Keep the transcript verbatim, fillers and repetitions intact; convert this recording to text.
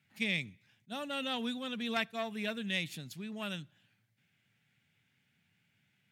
king. No, no, no. We want to be like all the other nations. We want to